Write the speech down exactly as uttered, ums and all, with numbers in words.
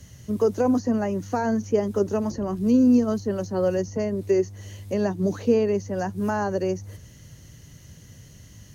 Encontramos en la infancia, encontramos en los niños, en los adolescentes, en las mujeres, en las madres.